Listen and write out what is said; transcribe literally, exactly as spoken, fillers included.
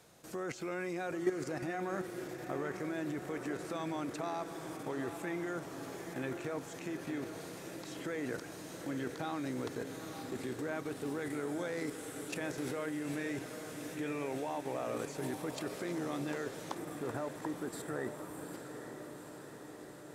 First, learning how to use the hammer, I recommend you put your thumb on top or your finger, and it helps keep you straighter when you're pounding with it. If you grab it the regular way, chances are you may get a little wobble out of it. So you put your finger on there to help keep it straight.